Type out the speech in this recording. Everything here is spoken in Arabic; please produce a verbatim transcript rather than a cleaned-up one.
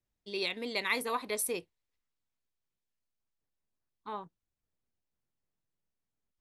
اللي يعمل لي، انا عايزه واحده ست. اه.